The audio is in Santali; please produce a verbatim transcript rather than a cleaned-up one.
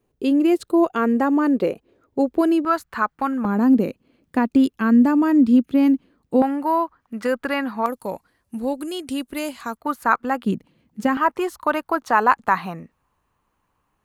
ᱤᱝᱨᱮᱡᱽ ᱠᱚ ᱟᱱᱫᱟᱢᱟᱱ ᱨᱮ ᱩᱯᱚᱱᱤᱵᱚᱥ ᱛᱷᱟᱯᱚᱱ ᱢᱟᱲᱟᱝ ᱨᱮ ᱠᱟᱹᱴᱤᱡ ᱟᱱᱫᱟᱢᱟᱱ ᱰᱷᱤᱯ ᱨᱮᱱ ᱳᱝᱜᱮ ᱡᱟᱹᱛᱨᱮᱱ ᱦᱚᱲ ᱠᱚ ᱵᱷᱚᱜᱚᱱᱤ ᱰᱷᱤᱯ ᱨᱮ ᱦᱟᱹᱠᱩ ᱥᱟᱵ ᱞᱟᱹᱜᱤᱫ ᱡᱟᱦᱟᱸᱛᱤᱥ ᱠᱚᱨᱮ ᱠᱚ ᱪᱟᱞᱟᱜ ᱛᱟᱦᱮᱱ ᱾